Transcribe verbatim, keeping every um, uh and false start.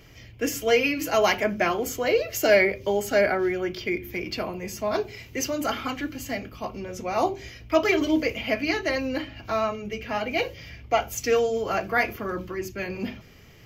The sleeves are like a bell sleeve, so also a really cute feature on this one. This one's one hundred percent cotton as well. Probably a little bit heavier than um, the cardigan, but still uh, great for a Brisbane